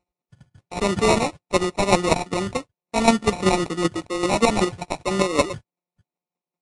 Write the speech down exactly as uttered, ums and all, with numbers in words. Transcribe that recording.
Contiene, publicada al día siguiente, una impresionante y multitudinaria manifestación de duelo.